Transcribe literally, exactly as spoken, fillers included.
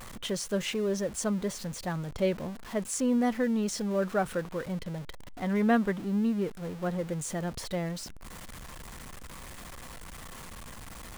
Duchess, though she was at some distance down the table, had seen that her niece and Lord Rufford were intimate, and remembered immediately what had been said upstairs.